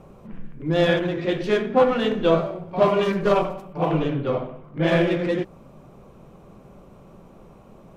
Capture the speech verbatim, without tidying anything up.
Mary in the kitchen, pummeling duck, pummeling duck, pummeling duck. Mary in the kitchen.